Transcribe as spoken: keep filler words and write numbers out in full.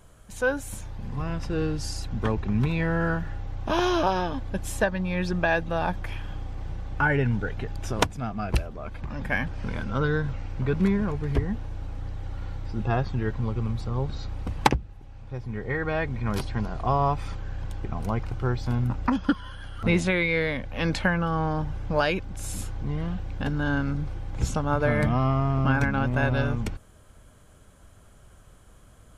Glasses. Glasses. Broken mirror. Oh, that's seven years of bad luck. I didn't break it, so it's not my bad luck. Okay. We got another good mirror over here. So the passenger can look at themselves. Passenger airbag, you can always turn that off if you don't like the person. These are your internal lights. Yeah. And then some other, um, I don't know what yeah. that is.